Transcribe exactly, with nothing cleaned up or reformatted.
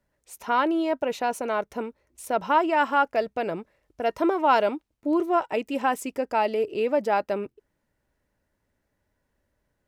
स्थानीयप्रशासनार्थं सभायाः कल्पनं प्रथमवारं पूर्व ऐतिहासिककाले एव जातम्।